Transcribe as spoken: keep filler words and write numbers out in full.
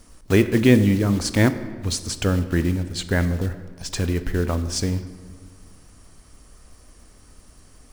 Late again, you young scamp, was the stern greeting of his grandmother as Teddy appeared on the scene.